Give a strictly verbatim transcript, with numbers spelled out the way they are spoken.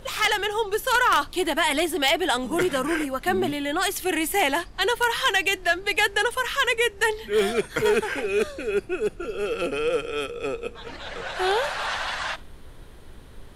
الحالة منهم بسرعة كده بقى. لازم اقابل انجوري ضروري واكمل اللي ناقص في الرسالة. انا فرحانة جدا بجد، انا فرحانة جدا. ها؟